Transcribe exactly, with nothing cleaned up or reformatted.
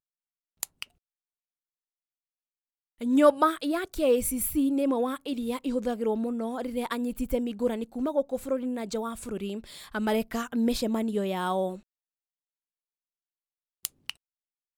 Nyũmba ya K I C C nĩ ĩmwe wa iria ihũthagĩrwo mũno rĩrĩa anyiti itemi ngũrani kuma gũkũ bũrũri na nja wa bũrũri mareka mĩcemanio yao.